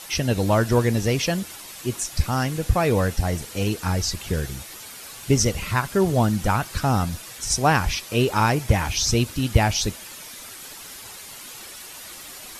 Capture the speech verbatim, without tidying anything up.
at a large organization, it's time to prioritize A I security. Visit hackerone.com slash AI dash safety dash security.